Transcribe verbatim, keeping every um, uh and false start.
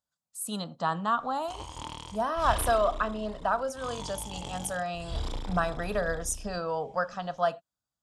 seen it done that way? Yeah, so, I mean, that was really just me answering my readers who were kind of like